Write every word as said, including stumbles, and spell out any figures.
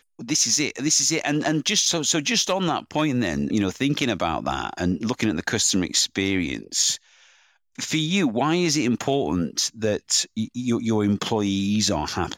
this is it. This is it. And and just so so just on that point then, you know, thinking about that and looking at the customer experience, for you, why is it important that y- your employees are happy?